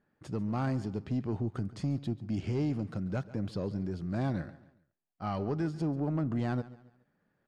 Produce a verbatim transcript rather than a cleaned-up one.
to the minds of the people who continue to behave and conduct themselves in this manner. Uh, what is the woman, Brianna?